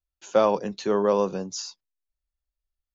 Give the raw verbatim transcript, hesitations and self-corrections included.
fell into irrelevance.